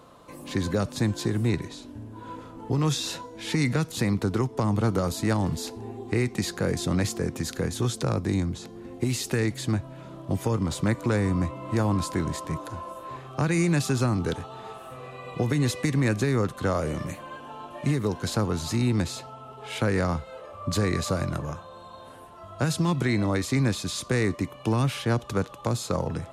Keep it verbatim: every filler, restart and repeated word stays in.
Šis gadsimts ir miris, un uz šī gadsimta drupām radās jauns ētiskais un estētiskais uzstādījums, izteiksme un formas meklējumi, jauna stilistika. Arī Inese Zandere un viņas pirmie dzejotkrājumi ievilka savas zīmes šajā dzejas ainavā. Esmu apbrīnojis Ineses spēju tik plaši aptvert pasauli